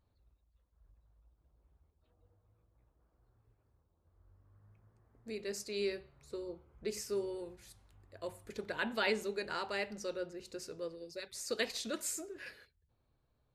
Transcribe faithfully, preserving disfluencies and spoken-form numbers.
Wie, dass die so nicht so auf bestimmte Anweisungen arbeiten, sondern sich das immer so selbst zurechtschnitzen.